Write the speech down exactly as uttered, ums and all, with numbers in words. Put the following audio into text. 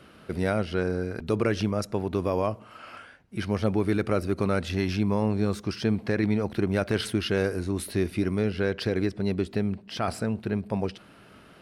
Pewnie, że dobra zima spowodowała, iż można było wiele prac wykonać zimą, w związku z czym termin, o którym ja też słyszę z ust firmy, że czerwiec powinien być tym czasem, którym pomość.